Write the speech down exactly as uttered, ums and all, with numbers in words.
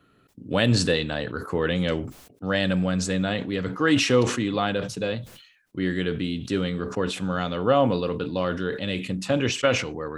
Wednesday night recording, a random Wednesday night. We have a great show for you lined up today. We are going to be doing reports from around the realm, a little bit larger, and a contender special where we're